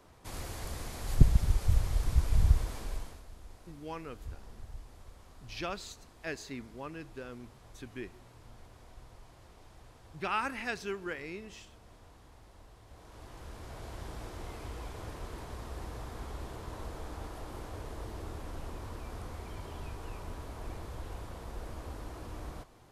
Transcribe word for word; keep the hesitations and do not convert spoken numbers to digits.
One of them, just as he wanted them to be. God has arranged